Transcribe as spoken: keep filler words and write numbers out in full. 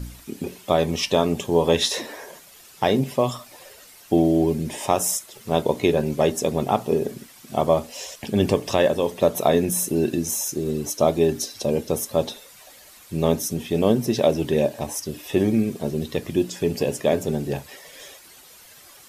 beim Sternentor recht einfach und fast, na okay, dann weicht es irgendwann ab, äh, aber in den Top drei, also auf Platz eins äh, ist äh, Stargate Director's Cut neunzehnhundertvierundneunzig, also der erste Film, also nicht der Pilotfilm zur S G eins, sondern der